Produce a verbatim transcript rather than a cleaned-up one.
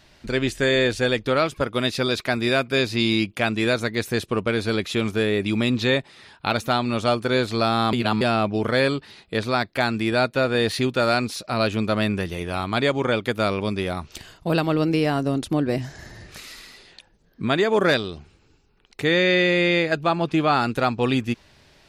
Entrevistes electorals per conèixer les candidates i candidats d'aquestes properes eleccions de diumenge. Ara està amb nosaltres la Maria Borrell, és la candidata de Ciutadans a l'Ajuntament de Lleida. Maria Borrell, què tal? Bon dia. Hola, molt bon dia. Doncs molt bé. Maria Borrell, què et va motivar a entrar en política?